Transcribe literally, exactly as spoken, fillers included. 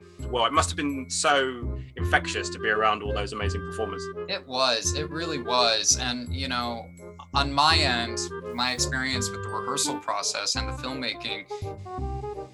Well, it must have been so infectious to be around all those amazing performers. It was, it really was. And, you know, on my end, my experience with the rehearsal process and the filmmaking,